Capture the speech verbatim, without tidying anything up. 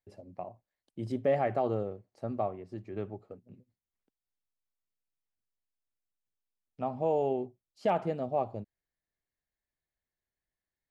城堡，以及北海道的城堡也是绝对不可能的。然后夏天的话，可能